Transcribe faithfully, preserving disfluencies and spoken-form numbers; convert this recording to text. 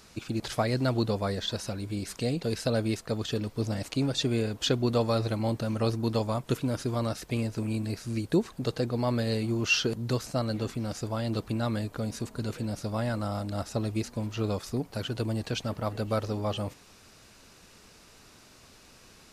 W tej chwili trwa jedna budowa jeszcze sali wiejskiej. To jest sala wiejska w osiedlu poznańskim. Właściwie przebudowa z remontem, rozbudowa dofinansowana z pieniędzy unijnych z Z I T-ów. Do tego mamy już dostane dofinansowanie, dopinamy końcówkę dofinansowania na, na salę wiejską w Brzozowcu. Także to będzie też naprawdę bardzo, uważam,